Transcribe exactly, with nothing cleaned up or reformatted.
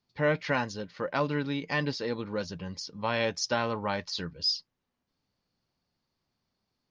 Paratransit for elderly and disabled residents via its Dial-A-Ride service.